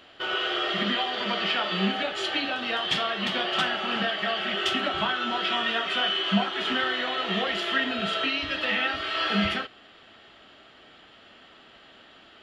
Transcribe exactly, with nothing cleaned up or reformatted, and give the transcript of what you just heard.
You can be all over but the shot. You've got speed on the outside. You've got Tyler Flynn back healthy. You've got Byron Marshall on the outside. Marcus Mariota, Royce Freeman, the speed that they have. And the